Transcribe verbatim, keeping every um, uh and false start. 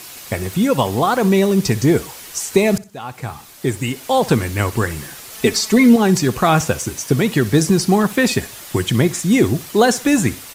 And if you have a lot of mailing to do, Stamps dot com is the ultimate no-brainer. It streamlines your processes to make your business more efficient, which makes you less busy.